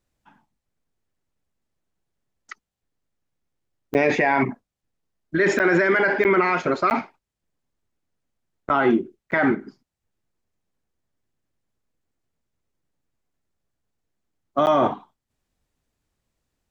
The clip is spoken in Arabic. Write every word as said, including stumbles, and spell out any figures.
ماشي يا عم. لسه انا زي ما انا اتنين من عشرة صح؟ طيب كمل. اه.